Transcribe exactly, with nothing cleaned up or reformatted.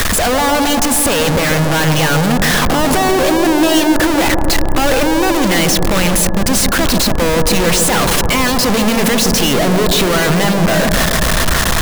Allow me to say, Baron von Young, although in the main correct, are in many nice points discreditable to yourself and to the university of which you are a member.